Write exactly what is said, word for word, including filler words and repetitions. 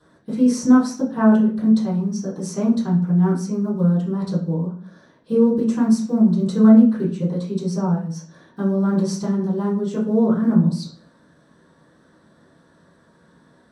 If he snuffs the powder it contains, at the same time pronouncing the word Metabor, he will be transformed into any creature that he desires, and will understand the language of all animals.